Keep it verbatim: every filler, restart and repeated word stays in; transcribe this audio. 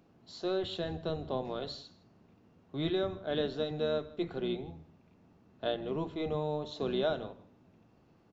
Sir Shenton Thomas, William Alexander Pickering, and Rufino Soliano.